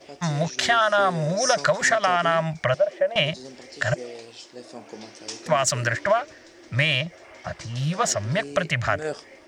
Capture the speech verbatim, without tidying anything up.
मुख्यानां मूलकौशलानां प्रदर्शने कर्तवासं दृष्ट्वा मे अतीव सम्यक् प्रतिभाति।